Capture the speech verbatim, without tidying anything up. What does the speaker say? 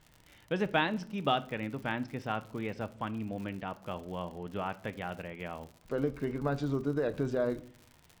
वैसे फैंस की बात करें तो फैंस के साथ कोई ऐसा फनी मोमेंट आपका हुआ हो जो आज तक याद रह गया हो? पहले क्रिकेट मैचेस होते थे, एक्टर्स जाए